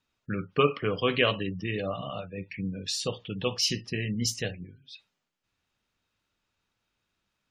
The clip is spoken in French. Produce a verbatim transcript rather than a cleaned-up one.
Le peuple regardait Dea avec une sorte d'anxiété mystérieuse.